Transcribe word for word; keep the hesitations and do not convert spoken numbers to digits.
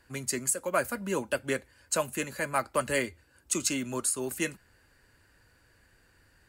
Minh Chính sẽ có bài phát biểu đặc biệt trong phiên khai mạc toàn thể, chủ trì một số phiên